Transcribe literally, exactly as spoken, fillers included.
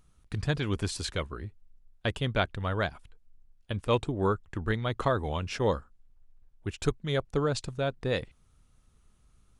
Contented with this discovery, I came back to my raft, and fell to work to bring my cargo on shore, which took me up the rest of that day.